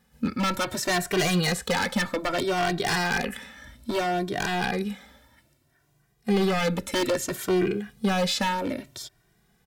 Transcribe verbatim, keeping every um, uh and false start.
mantra på svenska eller engelska, kanske bara jag är, jag är, eller jag är betydelsefull, jag är kärlek.